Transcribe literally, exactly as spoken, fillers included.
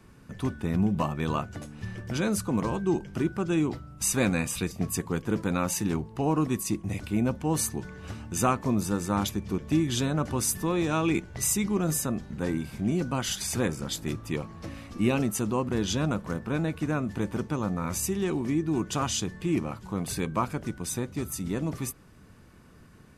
tu temu bavila. Ženskom rodu pripadaju sve nesretnice koje trpe nasilje u porodici, neke i na poslu. Zakon za zaštitu tih žena postoji, ali siguran sam da ih nije baš sve zaštitio. I Anica Dobra je žena koja je pre neki dan pretrpela nasilje u vidu čaše piva kojom su je bahati posetioci jednog festivala